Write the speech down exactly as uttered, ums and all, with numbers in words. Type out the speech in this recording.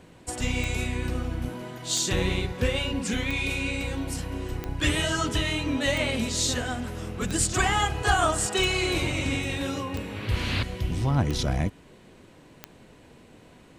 Shaping dreams, building nation with the strength of steel. Vizac.